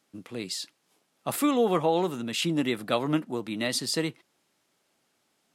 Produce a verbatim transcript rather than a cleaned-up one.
in place. A full overhaul of the machinery of government will be necessary,